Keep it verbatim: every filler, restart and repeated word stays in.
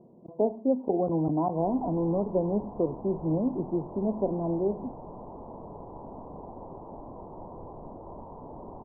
L'espècie fou anomenada en honor de Néstor Kirchner i Cristina Fernández.